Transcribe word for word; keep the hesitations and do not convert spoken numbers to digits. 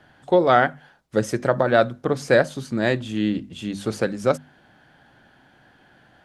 Escolar vai ser trabalhado processos, né, de, de socialização